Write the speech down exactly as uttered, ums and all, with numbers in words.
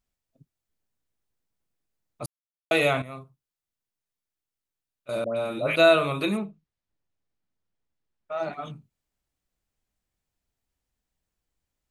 يعني اه آه، اللعيب ده رونالدينيو. اه يا عم.